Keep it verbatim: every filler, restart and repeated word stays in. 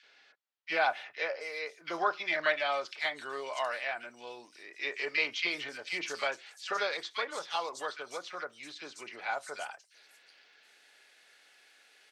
Yeah, it, it, the working name right now is Kangaroo R M, and will it, it may change in the future. But sort of explain to us how it works. Like, what sort of uses would you have for that?